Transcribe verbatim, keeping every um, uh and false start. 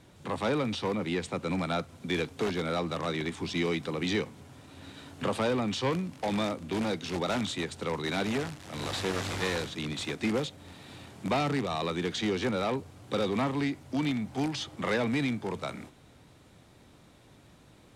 Rafael Anson havia estat anomenat director general de radiodifusió i televisió. Rafael Anson, home d'una exuberància extraordinària en les seves idees i iniciatives, va arribar a la direcció general per a donar-li un impuls realment important.